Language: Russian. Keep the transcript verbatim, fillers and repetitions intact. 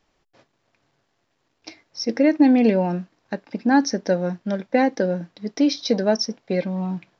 секрет на миллион от пятнадцатого ноль пятого две тысячи двадцать первого